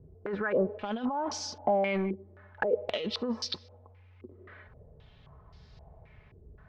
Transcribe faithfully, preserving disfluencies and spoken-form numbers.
is right in front of us, and I, it's just